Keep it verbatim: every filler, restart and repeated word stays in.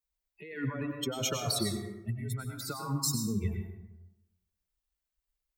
Hey everybody, Josh Ross here, and here's my new song, Single Again.